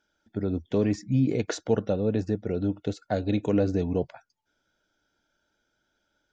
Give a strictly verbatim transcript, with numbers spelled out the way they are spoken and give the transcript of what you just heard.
productores y exportadores de productos agrícolas de Europa.